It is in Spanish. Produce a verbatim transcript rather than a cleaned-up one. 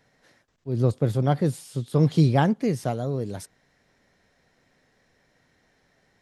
Pues los personajes so- son gigantes al lado de las...